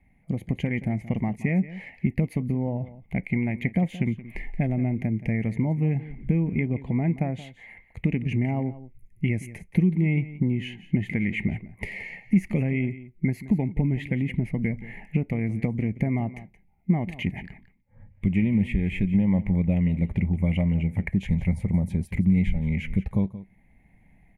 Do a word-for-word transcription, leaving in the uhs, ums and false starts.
rozpoczęli transformację i to, co było takim najciekawszym elementem tej rozmowy, był jego komentarz, który brzmiał: jest trudniej niż myśleliśmy. I z kolei my z Kubą pomyśleliśmy sobie, że to jest dobry temat na odcinek. Podzielimy się siedmioma powodami, dla których uważamy, że faktycznie transformacja jest trudniejsza niż kiedykolwiek.